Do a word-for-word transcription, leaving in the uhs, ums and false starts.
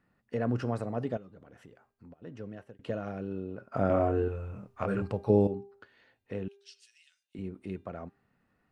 era mucho más dramática de lo que parecía, ¿vale? Yo me acerqué al, al- a ver un poco el y, y para